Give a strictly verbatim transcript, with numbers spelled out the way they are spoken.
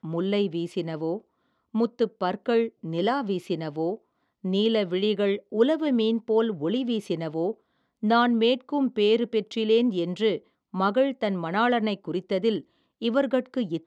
முல்லை வீசினவோ முத்துப் பற்கள் நிலா வீசினவோ நீல விழிகள் உலவு மீன்போல் ஒளி வீசினவோ நான் மேட்கும் பேறு பெற்றிலேன் என்று மகள் தன் மணாளனைக் குறித்ததில் இவர்கட்கு